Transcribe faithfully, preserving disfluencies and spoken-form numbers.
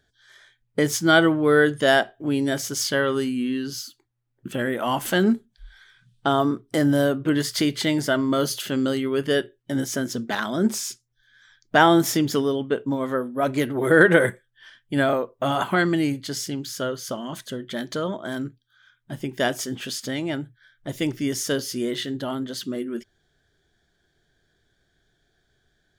It's not a word that we necessarily use very often. Um, in the Buddhist teachings, I'm most familiar with it in the sense of balance. Balance seems a little bit more of a rugged word, or, you know, uh, harmony just seems so soft or gentle. And I think that's interesting. And I think the association Dawn just made with